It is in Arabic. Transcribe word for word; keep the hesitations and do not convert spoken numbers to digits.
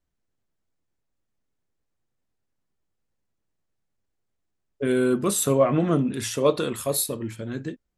آه، بص، هو عموما الشواطئ الخاصة بالفنادق